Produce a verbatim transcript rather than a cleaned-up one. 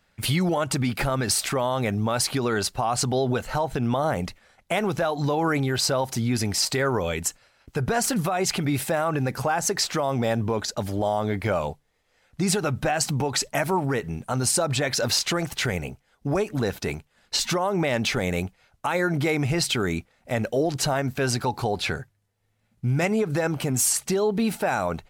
If you want to become as strong and muscular as possible with health in mind, and without lowering yourself to using steroids, the best advice can be found in the classic strongman books of long ago. These are the best books ever written on the subjects of strength training, weightlifting, strongman training, iron game history, and old-time physical culture. Many of them can still be found